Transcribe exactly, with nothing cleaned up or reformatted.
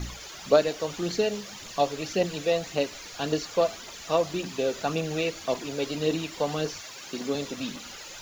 but the confluence of recent events had underscored how big the coming wave of imaginary commerce is going to be.